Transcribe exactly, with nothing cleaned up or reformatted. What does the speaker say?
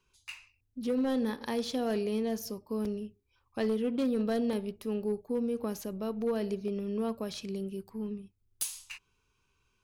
Juma na Aisha walienda sokoni. Walirudi nyumbani na vitunguu kumi kwa sababu walivinunua kwa shilingi kumi.